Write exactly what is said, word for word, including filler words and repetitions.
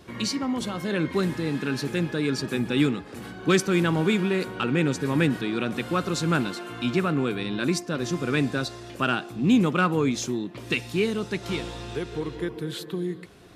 ¿Y si vamos a hacer el puente entre el setenta y el setenta y uno? Puesto inamovible, al menos de momento y durante cuatro semanas, y lleva nueve en la lista de superventas para Nino Bravo y su Te quiero, te quiero. De por qué te estoy...